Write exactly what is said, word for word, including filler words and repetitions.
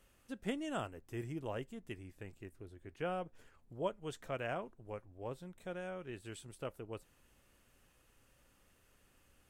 his opinion on it. Did he like it? Did he think it was a good job? What was cut out? What wasn't cut out? Is there some stuff that was